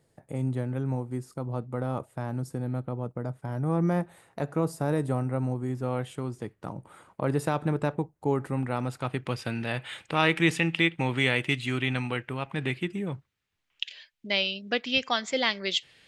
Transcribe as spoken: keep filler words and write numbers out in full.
In general movies का बहुत बड़ा फ़ैन हूँ, सिनेमा का बहुत बड़ा फ़ैन हूँ, और मैं अक्रॉस सारे जॉनरा मूवीज़ और शोज़ देखता हूँ। और जैसे आपने बताया आपको कोर्ट रूम ड्रामास काफ़ी पसंद है, तो हाँ, एक रिसेंटली एक मूवी आई थी ज्यूरी नंबर टू, आपने देखी थी वो? नहीं, बट ये कौन से लैंग्वेज